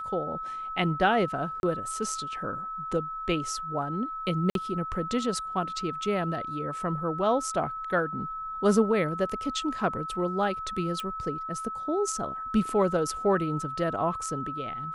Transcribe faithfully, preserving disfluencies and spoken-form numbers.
Cole, and Diva, who had assisted her, the base one, in making a prodigious quantity of jam that year from her well-stocked garden, was aware that the kitchen cupboards were like to be as replete as the coal cellar before those hoardings of dead oxen began.